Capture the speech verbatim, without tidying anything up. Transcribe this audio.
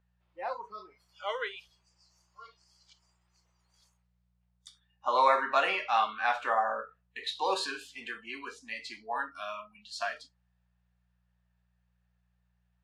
Yeah, we're coming. Hurry. Hello, everybody. Um, after our explosive interview with Nancy Warren, uh, we decided to